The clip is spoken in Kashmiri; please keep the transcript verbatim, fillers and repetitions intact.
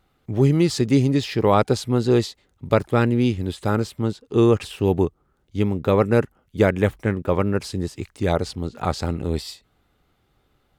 وُہِمہِ صٔدی ہِنٛدِس شروٗعاتس منٛز ٲسۍ برطانوی ہِنٛدُستانس منٛز ٲٹھ صوبہٕ یِم گورنر یا لیٚفٹیٚنیٚنٛٹ گورنر سٕنٛدِس اِختِیارس منٛز آسان ٲسۍ۔